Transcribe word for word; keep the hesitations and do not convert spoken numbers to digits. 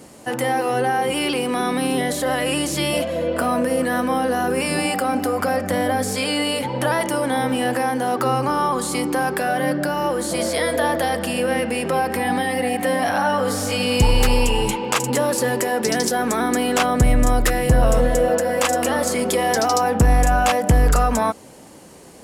Te hago la dili, mami, eso es easy. Combinamos la B B con tu cartera C D. Tráete una amiga que ando con O C, está careco. Si siéntate aquí, baby, pa' que me grite oh sí. Yo sé que piensas, mami, lo mismo que yo, que si quiero volver a verte como